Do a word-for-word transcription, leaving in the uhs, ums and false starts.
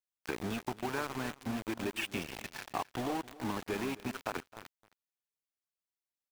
Это не популярная книга для чтения, а плод многолетних